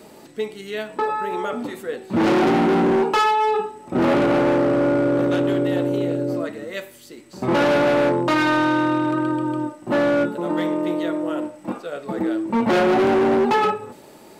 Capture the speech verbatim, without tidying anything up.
Pinky here, I'll bring him up two frets. And I do it down here, it's like a F six. And I bring the pinky up one, so it's like a...